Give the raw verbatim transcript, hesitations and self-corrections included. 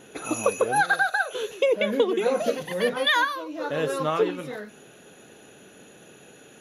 Oh my goodness. Can you believe it? No. And it's not even...